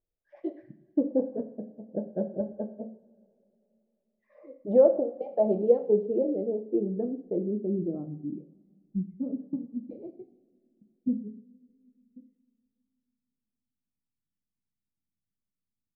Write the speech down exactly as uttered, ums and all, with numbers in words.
जो तुमने पहेलियाँ पूछी है मैंने उसके एकदम सही-सही जवाब दिए। जो तुमने